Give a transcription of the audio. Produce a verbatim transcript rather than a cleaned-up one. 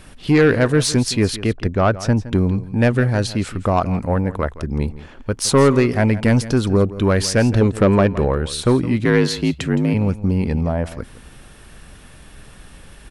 Here, ever since he escaped the God-sent doom, never has he forgotten or neglected me. But sorely and against his will do I send him from my doors, so eager is he to remain with me in my affliction.